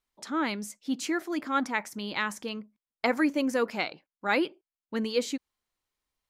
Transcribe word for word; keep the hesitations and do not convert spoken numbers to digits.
times, he cheerfully contacts me asking, "Everything's okay, right?" when the issue